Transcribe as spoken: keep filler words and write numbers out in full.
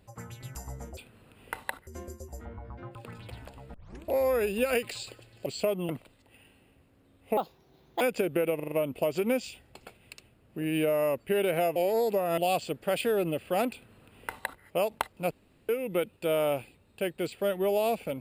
Oh, yikes! A sudden... Oh, that's a bit of unpleasantness. We uh, appear to have all the loss of pressure in the front. Well, nothing to do but uh, take this front wheel off and